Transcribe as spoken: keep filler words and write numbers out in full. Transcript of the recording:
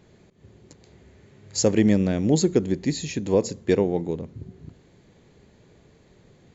современная музыка две тысячи двадцать первого года